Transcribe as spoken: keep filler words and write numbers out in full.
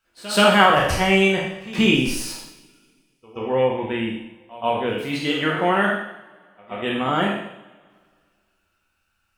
somehow attain peace, the world will be all good. If he's getting your corner, I'll get mine.